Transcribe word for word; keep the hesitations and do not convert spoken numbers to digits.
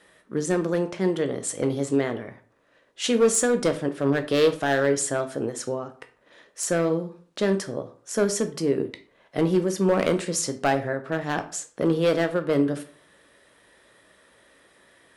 resembling tenderness in his manner. She was so different from her gay, fiery self in this walk, so gentle, so subdued, and he was more interested by her, perhaps, than he had ever been before.